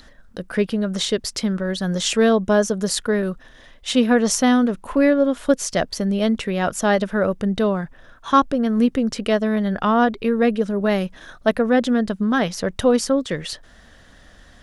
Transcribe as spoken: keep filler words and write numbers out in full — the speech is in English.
The creaking of the ship's timbers and the shrill buzz of the screw. She heard a sound of queer little footsteps in the entry outside of her open door, hopping and leaping together in an odd, irregular way, like a regiment of mice or toy soldiers.